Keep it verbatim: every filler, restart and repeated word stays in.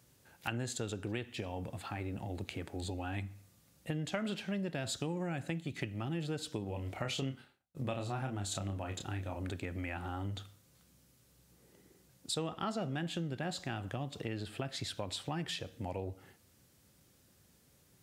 And this does a great job of hiding all the cables away. In terms of turning the desk over, I think you could manage this with one person, but as I had my son about, I got him to give me a hand. So as I've mentioned, the desk I've got is FlexiSpot's flagship model.